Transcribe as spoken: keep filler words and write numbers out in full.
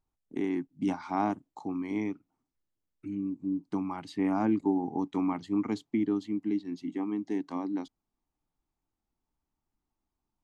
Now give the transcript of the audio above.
eh, viajar, comer, mm, tomarse algo o tomarse un respiro simple y sencillamente de todas las